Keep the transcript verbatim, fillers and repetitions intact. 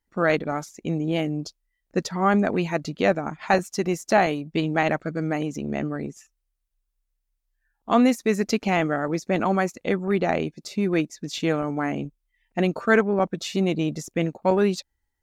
separated us in the end, the time that we had together has to this day been made up of amazing memories. On this visit to Canberra, we spent almost every day for two weeks with Sheila and Wayne, an incredible opportunity to spend quality